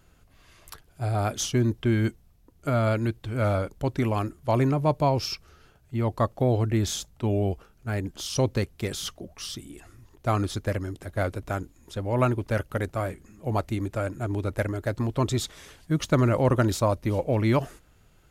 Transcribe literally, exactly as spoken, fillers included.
ää, syntyy ää, nyt ää, potilaan valinnanvapaus, joka kohdistuu näin sote-keskuksiin. Tämä on nyt se termi, mitä käytetään. Se voi olla niin kuin terkkari tai oma tiimi tai näin muuta termiä käytetään, mutta on siis yksi tämmöinen organisaatio-olio,